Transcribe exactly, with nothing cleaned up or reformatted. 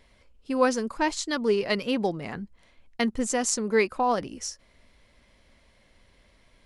He was unquestionably an able man, and possessed some great qualities.